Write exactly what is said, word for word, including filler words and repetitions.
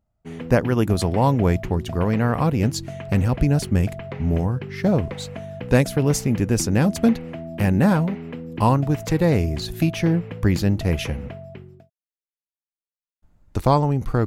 That really goes a long way towards growing our audience and helping us make more shows. Thanks for listening to this announcement. And now, on with today's feature presentation. The following program